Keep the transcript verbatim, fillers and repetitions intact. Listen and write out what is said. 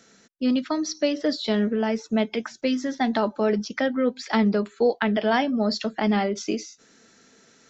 Uniform spaces, generalized metric spaces and topological groups, and the four underlie most of analysis.